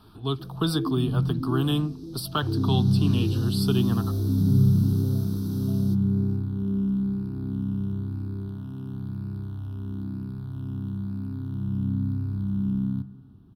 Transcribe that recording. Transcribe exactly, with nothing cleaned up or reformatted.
looked quizzically at the grinning, bespectacled teenager sitting in a car.